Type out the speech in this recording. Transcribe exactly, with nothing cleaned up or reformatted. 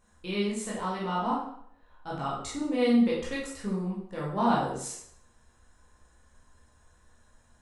Is, said Ali Baba, about two men betwixt whom there was